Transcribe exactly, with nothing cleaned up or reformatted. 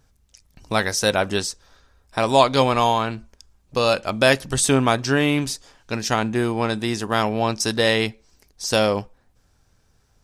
like I said, I've just had a lot going on, but I'm back to pursuing my dreams. I'm going to try and do one of these around once a day. So